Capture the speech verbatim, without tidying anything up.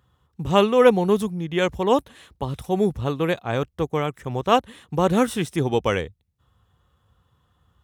ভালদৰে মনোযোগ নিদিয়াৰ ফলত পাঠসমূহ ভালদৰে আয়ত্ত কৰাৰ ক্ষমতাত বাধাৰ সৃষ্টি হ'ব পাৰে।